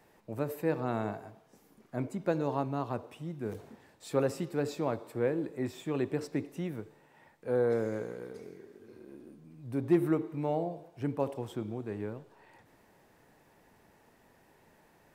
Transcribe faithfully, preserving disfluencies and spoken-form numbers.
On va faire un, un petit panorama rapide sur la situation actuelle et sur les perspectives euh, de développement, j'aime pas trop ce mot d'ailleurs.